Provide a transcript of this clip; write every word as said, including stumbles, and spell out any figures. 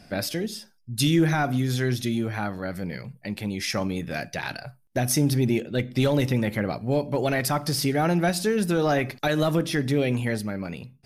investors? Do you have users? Do you have revenue? And can you show me that data? That seemed to be the like the only thing they cared about. Well, but when I talk to seed round investors, they're like, I love what you're doing. Here's my money.